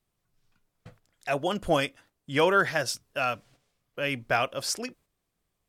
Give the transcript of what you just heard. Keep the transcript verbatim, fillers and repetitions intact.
At one point, Yoder has uh, a bout of sleep